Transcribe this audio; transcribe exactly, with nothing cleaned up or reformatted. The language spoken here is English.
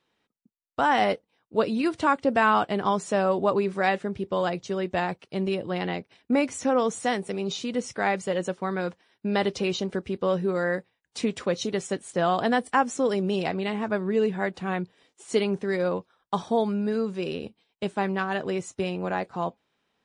But what you've talked about and also what we've read from people like Julie Beck in The Atlantic makes total sense. I mean, she describes it as a form of meditation for people who are too twitchy to sit still. And that's absolutely me. I mean, I have a really hard time sitting through a whole movie if I'm not at least being what I call